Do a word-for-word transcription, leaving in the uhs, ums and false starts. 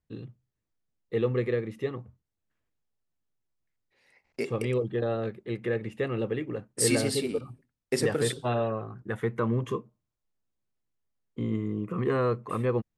El, el hombre que era cristiano. Su Eh, amigo, eh, el que era, el que era cristiano en la película, en sí, sí, la serie, sí. perdón. Ese Le perso- afecta, le afecta mucho y cambia, cambia